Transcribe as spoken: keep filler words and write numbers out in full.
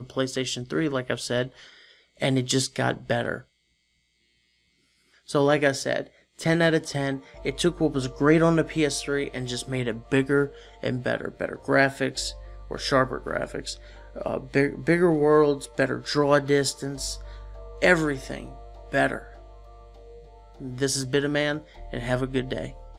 PlayStation three, like I've said, and it just got better. So like I said, ten out of ten. It took what was great on the P S three and just made it bigger and better. Better graphics, or sharper graphics, uh, big, bigger worlds, better draw distance, everything better. This is Bitaman, and have a good day.